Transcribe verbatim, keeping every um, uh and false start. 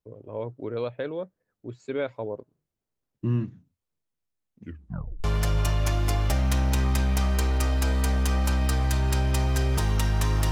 اللي هو ورياضة حلوة، والسباحة برضه. امم